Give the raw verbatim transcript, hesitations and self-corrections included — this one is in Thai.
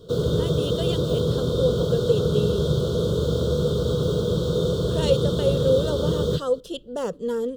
ท่านนี้ก็ยังเห็นทำตัวปกติดีใครจะไปรู้ล่ะว่าเขาคิดแบบนั้น